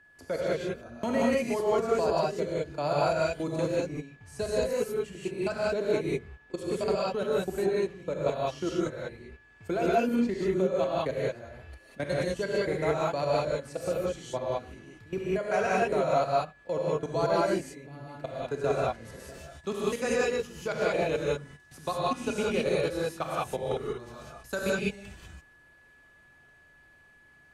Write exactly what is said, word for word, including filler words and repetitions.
उन्होंने मोटर्स बात कर कहा वो जल्दी सक्सेस इकट्ठा करके उसके साथ फुटेज पर काम शुरू करेंगे। फिलहाल शेड्यूल पर काम किया जा रहा है। मैंने चेक किया बाबा का सफर हुआ ये मेरा पहला रहा और दोबारा इसे का इंतजार दोस्तों का ये चेक बाकी सभी कैरेक्टर्स काफी पॉपुलर सभी